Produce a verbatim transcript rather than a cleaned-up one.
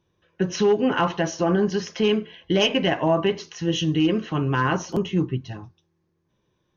Bezogen auf das Sonnensystem läge der Orbit zwischen dem von Mars und Jupiter.